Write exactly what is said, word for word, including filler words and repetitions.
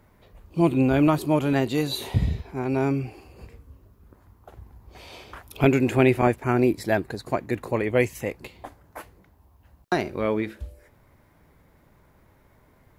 Modern though, nice modern edges, and um, one hundred and twenty-five pounds each lamp, because quite good quality, very thick. Right, well we've